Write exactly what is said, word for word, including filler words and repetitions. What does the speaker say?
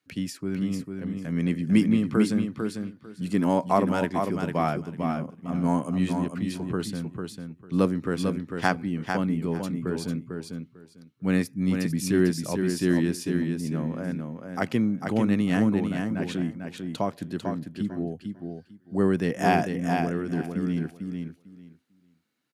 peace with peace me. With I, mean, me. I mean, if you meet I mean, me in person, me in person, you can all you automatically, can automatically feel the vibe. Feel the vibe. You know, I'm, all, I'm, I'm usually all, a peaceful person, person, loving person, loving person, happy and funny, go to person. person. When it needs to be serious, I'll be serious, serious. You know, and I can go on any angle and actually actually talk to different people. Where were they at? Where they're feeling.